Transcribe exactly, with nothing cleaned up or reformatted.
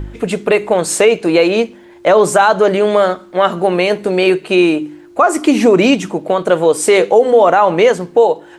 tipo de preconceito, e aí é usado ali uma, um argumento meio que quase que jurídico contra você, ou moral mesmo. Pô,